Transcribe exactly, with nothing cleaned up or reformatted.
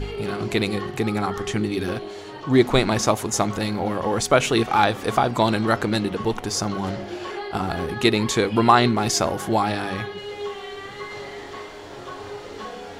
you know, getting a, getting an opportunity to reacquaint myself with something, or, or especially if I've if I've gone and recommended a book to someone, uh, getting to remind myself why I